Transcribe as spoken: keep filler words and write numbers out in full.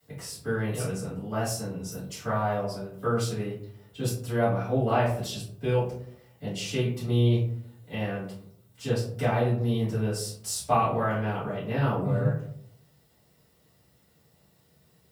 experiences yep. and lessons and trials and adversity just throughout my whole life that's just built and shaped me and just guided me into this spot where I'm at right now, where